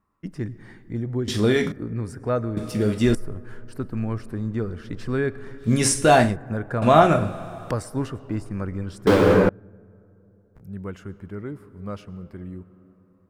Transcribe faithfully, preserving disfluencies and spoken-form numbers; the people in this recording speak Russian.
И любой человек, ну, закладывает тебя в детство, что ты можешь, что не делаешь. И человек не станет наркоманом, послушав песни Моргенштерна. Небольшой перерыв в нашем интервью.